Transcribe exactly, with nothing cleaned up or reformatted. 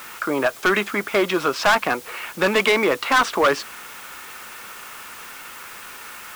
screen at thirty-three pages a second. Then they gave me a test voice.